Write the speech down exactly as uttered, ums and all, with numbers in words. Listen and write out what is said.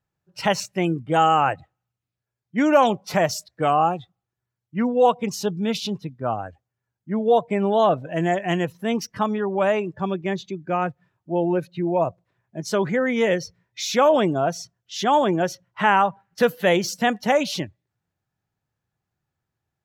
testing God. You don't test God. You walk in submission to God. You walk in love. And, and if things come your way and come against you, God will lift you up. And so here he is showing us, showing us how to face temptation.